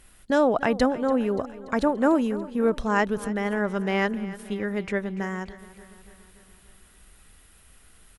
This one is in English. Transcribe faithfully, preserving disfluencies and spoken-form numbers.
No, I don't know you. I don't know you, he replied with the manner of a man whom fear had driven mad.